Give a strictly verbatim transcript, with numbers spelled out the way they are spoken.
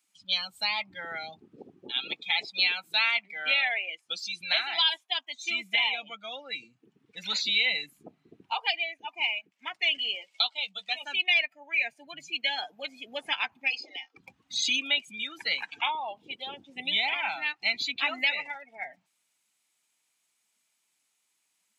Catch me outside, girl. I'm a catch me outside, girl. Darius. But she's not. There's a lot of stuff that you she's say. She's Danielle Bregoli. Is what she is. Okay, there's okay. My thing is okay, but that's so not, she made a career. So what does she do? What is she, what's her occupation now? She makes music. Oh, she does. She's a music yeah, artist now. And she kills I've never it. heard of her.